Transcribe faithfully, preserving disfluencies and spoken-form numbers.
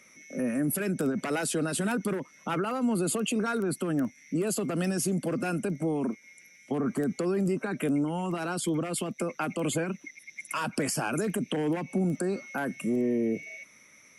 eh, enfrente de Palacio Nacional. Pero hablábamos de Xóchitl Gálvez, Toño, y eso también es importante por, porque todo indica que no dará su brazo a, to- a torcer, a pesar de que todo apunte a que